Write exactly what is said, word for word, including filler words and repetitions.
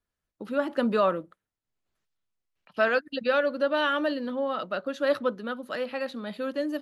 وفي واحد كان بيعرج. فالراجل اللي بيعرج ده بقى عمل ان هو بقى كل شويه يخبط دماغه في اي حاجه عشان مناخيره تنزف،